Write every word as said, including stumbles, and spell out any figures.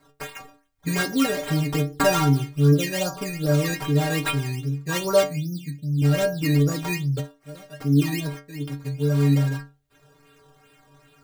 Nagula ente ttaano nga njagala kuzzaawo ekiralo kyange wabula abaddu ne bagibba era kati nnina ssente kugula ndala.